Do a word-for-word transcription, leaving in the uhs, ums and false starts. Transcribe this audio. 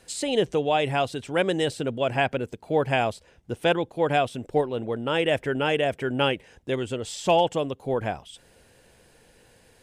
scene at the White House, it's reminiscent of what happened at the courthouse, the federal courthouse in Portland, where night after night after night there was an assault on the courthouse.